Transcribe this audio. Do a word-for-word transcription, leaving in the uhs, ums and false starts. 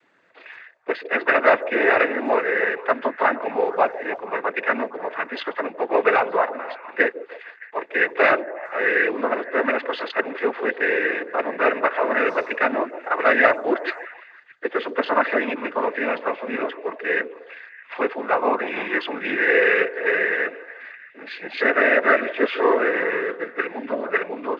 Pues es verdad que ahora mismo eh, tanto Trump como, eh, como el Vaticano como Francisco están un poco velando armas. ¿Por qué? Porque Trump, eh, una de las primeras cosas que anunció fue que va a nombrar embajador en el Vaticano a Brian Burch. Este es un personaje muy conocido en Estados Unidos porque fue fundador y es un líder eh, sin ser eh, religioso eh, del mundo del mundo